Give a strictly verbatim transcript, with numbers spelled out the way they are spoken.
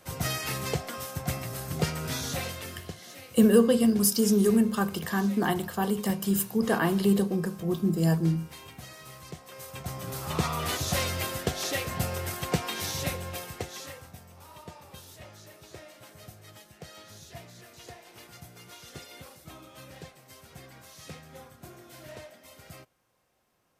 Im Übrigen muss diesen jungen Praktikanten eine qualitativ gute Eingliederung geboten werden.